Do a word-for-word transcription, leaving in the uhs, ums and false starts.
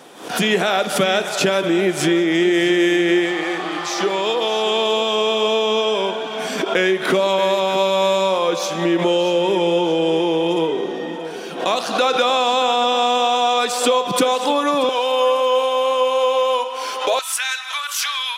دی حرفت کنیزی شو ای کاش میمون آخ داداش صبح تا غروب